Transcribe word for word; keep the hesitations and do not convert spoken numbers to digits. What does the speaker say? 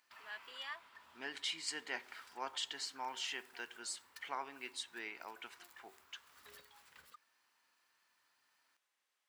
Flavia? Melchizedek watched a small ship that was plowing its way out of the port.